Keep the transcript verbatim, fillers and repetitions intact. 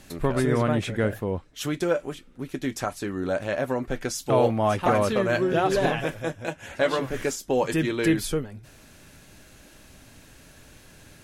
It's probably the one you should go for. Should we do it? We, we could do tattoo roulette here. Everyone pick a sport. Oh my god! Everyone pick a sport if Dib, you lose. Dib swimming.